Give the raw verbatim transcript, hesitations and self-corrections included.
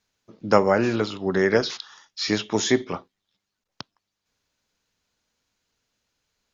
Davall les voreres, si és possible.